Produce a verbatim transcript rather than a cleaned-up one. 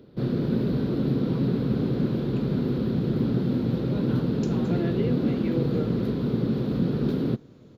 Королева юга.